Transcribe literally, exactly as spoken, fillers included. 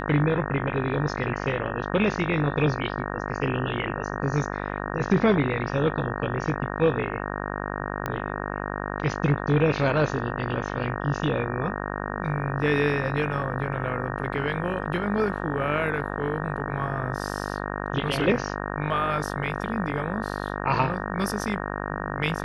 primero, primero, digamos que el cero. Después le siguen otros viejitos, que es el uno y el dos. Entonces, estoy familiarizado como con ese tipo de, de estructuras raras en, en las franquicias, ¿no? Mm, Ya, ya, ya, yo no, yo no, la verdad, porque vengo, yo vengo de jugar juegos un poco más, no sé, ¿Lineales? más mainstream, digamos. No, Ajá. no sé si mainstream